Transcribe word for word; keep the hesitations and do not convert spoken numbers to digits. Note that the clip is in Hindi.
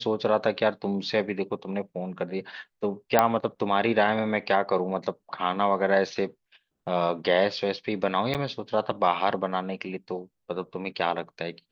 सोच रहा था कि यार तुमसे अभी देखो तुमने फोन कर दिया, तो क्या मतलब तुम्हारी राय में मैं क्या करूं, मतलब खाना वगैरह ऐसे अ, गैस वैस पे ही बनाऊं, या मैं सोच रहा था बाहर बनाने के लिए, तो मतलब तुम्हें क्या लगता है कि